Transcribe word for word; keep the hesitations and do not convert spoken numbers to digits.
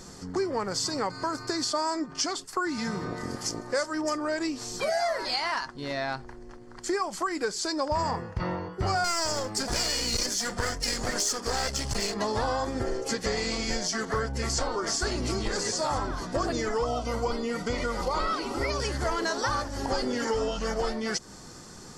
We want to sing a birthday song just for you. Everyone ready? Yeah. Yeah. Feel free to sing along. Well, today is your birthday, we're so glad you came along. Today is your birthday, so we're singing your song. One year older, one year bigger, wow. You've really grown a lot. One year older, one year...